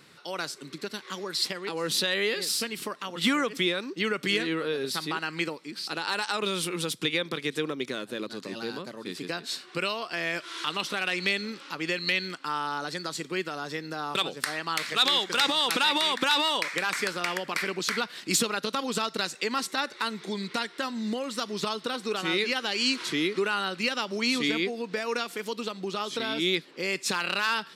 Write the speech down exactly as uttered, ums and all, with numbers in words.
horas, veinticuatro hour series. Hour series. twenty-four hours. European. European. Euro, Se'n sí. van a Middle East. Ara, ara, ara us, us expliquem perquè té una mica de tela tot el tema. Terrorífica. Sí, sí, sí. Però eh, el nostre agraïment, evidentment, a la gent del circuit, a la gent de bravo. F M, al bravo, bravo, bravo, bravo. Gràcies de debò per fer-ho possible. I sobretot a vosaltres. Hem estat en contacte amb molts de vosaltres durant sí. el dia d'ahir, sí. durant el dia d'avui. Sí. Us hem pogut veure, fer fotos amb vosaltres, sí. eh, xerrar.